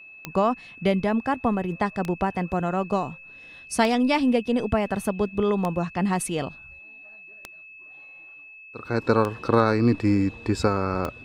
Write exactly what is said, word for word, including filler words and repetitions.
dan Damkar pemerintah Kabupaten Ponorogo. Sayangnya hingga kini upaya tersebut belum membuahkan hasil. Terkait teror kera ini di Desa